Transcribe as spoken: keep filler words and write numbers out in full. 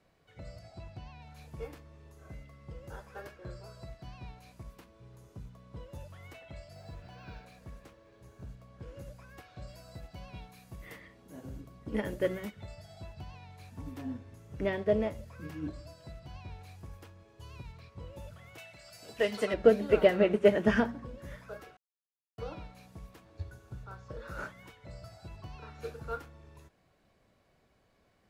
Şimdi atladık bunu. Nyantene. Nyantene. ഫ്രണ്ട്സിനെ കൊതിപ്പിക്കാൻ വേണ്ടി ചെന്നതാ.